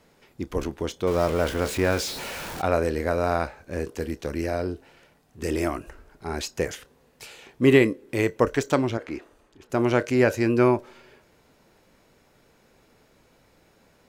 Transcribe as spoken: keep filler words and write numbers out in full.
Y, por supuesto, dar las gracias a la delegada eh, territorial de León, a Esther. Miren, eh, ¿por qué estamos aquí? Estamos aquí haciendo